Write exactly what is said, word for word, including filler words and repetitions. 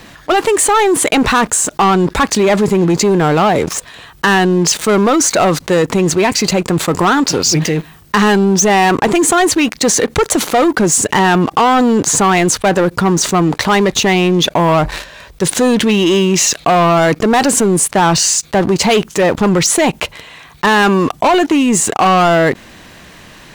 Well, I think science impacts on practically everything we do in our lives. And for most of the things, we actually take them for granted. We do. And um, I think Science Week just, it puts a focus um, on science, whether it comes from climate change or the food we eat or the medicines that, that we take to, when we're sick. Um, all of these are